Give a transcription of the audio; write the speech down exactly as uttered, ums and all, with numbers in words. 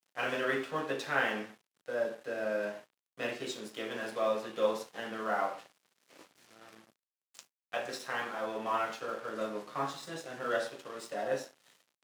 kind of iterate toward the time that the medication was given, as well as the dose and the route. Um, at this time, I will monitor her level of consciousness and her respiratory status,